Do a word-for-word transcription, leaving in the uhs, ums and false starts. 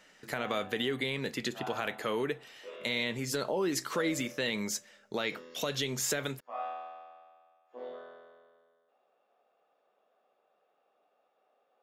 kind of a video game that teaches people how to code. And he's done all these crazy things, like pledging seven